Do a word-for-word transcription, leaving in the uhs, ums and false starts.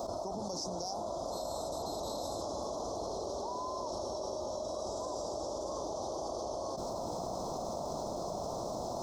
Topun başında.